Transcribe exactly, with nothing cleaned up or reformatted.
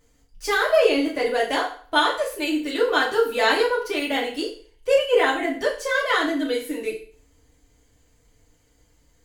చాలా ఏళ్ల తర్వాత పాత స్నేహితులు మాతో వ్యాయామం చేయడానికి తిరిగి రావడంతో చాలా ఆనందమేసింది.